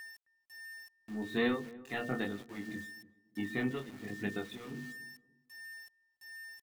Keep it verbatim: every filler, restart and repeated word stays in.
Museo Casa de los Buitres y Centro de Interpretación